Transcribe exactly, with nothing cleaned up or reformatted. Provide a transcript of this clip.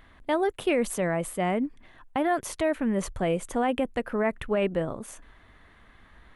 Now look here, sir, I said. I don't stir from this place till I get the correct way bills.